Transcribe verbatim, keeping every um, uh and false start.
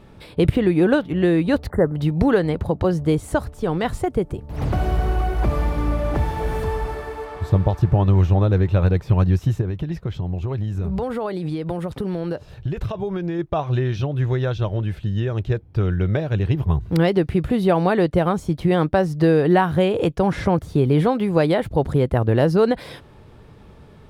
Et puis le, yolo, le Yacht Club du Boulonnais propose des sorties en mer cet été. Nous sommes partis pour un nouveau journal avec la rédaction Radio six et avec Élise Cochin. Bonjour Élise. Bonjour Olivier, bonjour tout le monde. Les travaux menés par les gens du voyage à Rond-du-Fliers inquiètent le maire et les riverains. Ouais, depuis plusieurs mois, le terrain situé impasse de l'Arrêt est en chantier. Les gens du voyage, propriétaires de la zone,